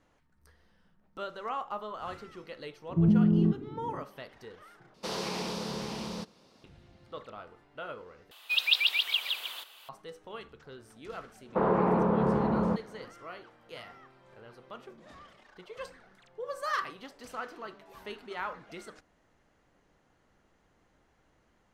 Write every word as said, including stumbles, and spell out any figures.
But there are other items you'll get later on which are even more effective. Not that I would know or anything. Past this point, because you haven't seen me past this point, so it doesn't exist, right? Yeah. And there's a bunch of... Did you just... What was that? You just decided to, like, fake me out and disappear?